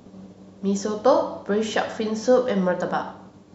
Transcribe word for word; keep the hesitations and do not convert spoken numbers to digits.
Mee Soto Braised Shark Fin Soup and Murtabak